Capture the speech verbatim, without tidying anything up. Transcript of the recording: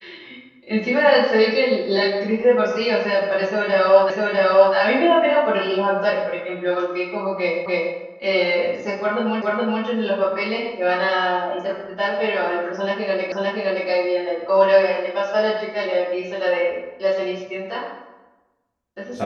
Encima se ve que la actriz de por sí, o sea, parece buena onda, parece buena onda. A mí me da pena por los actores, por ejemplo, porque es como que, que eh, se esfuerzan muy, esfuerzan mucho en los papeles que van a interpretar, pero al personaje no le, personaje no le cae bien. Como lo, le pasó a la chica la que hizo la de la Cenicienta. Entonces,